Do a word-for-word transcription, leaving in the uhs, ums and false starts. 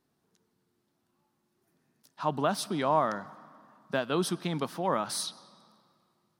How blessed we are that those who came before us